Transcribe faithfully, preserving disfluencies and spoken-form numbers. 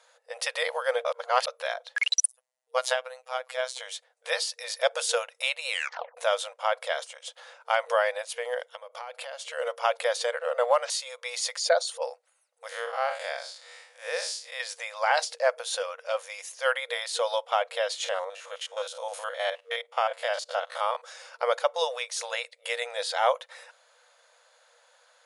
And today we're going to talk about that. What's happening, podcasters? This is episode eighty-eight thousand Podcasters. I'm Brian Ensminger. I'm a podcaster and a podcast editor, and I want to see you be successful with your podcast. This is the last episode of the thirty-day solo podcast challenge, which was over at big podcast dot com. I'm a couple of weeks late getting this out.